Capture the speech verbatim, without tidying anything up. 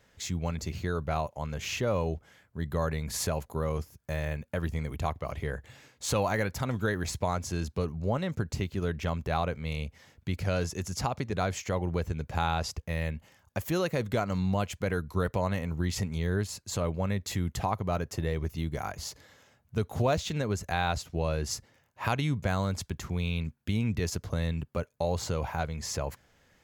you wanted to hear about on the show regarding self-growth and everything that we talk about here. So I got a ton of great responses, but one in particular jumped out at me because it's a topic that I've struggled with in the past, and I feel like I've gotten a much better grip on it in recent years. So I wanted to talk about it today with you guys. The question that was asked was, how do you balance between being disciplined but also having self?